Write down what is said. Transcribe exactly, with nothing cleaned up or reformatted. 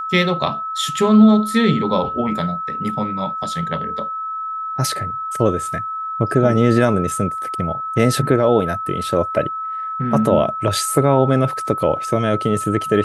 系とか主張の強い色が多いかなって、日本のファッションに比べると。確かに、そうですね。僕がニュージーランドに住んだ時も原色が多いなっていう印象だったり、うん、あとは露出が多めの服とかを人目を気にせず着てる